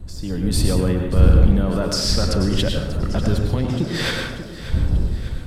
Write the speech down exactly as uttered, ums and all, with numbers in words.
C or U C L A, but you know that's that's a reach at, at this point.